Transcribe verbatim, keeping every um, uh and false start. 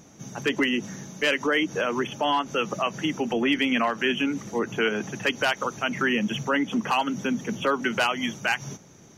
I think we, we had a great uh, response of, of people believing in our vision for to, to take back our country and just bring some common sense conservative values back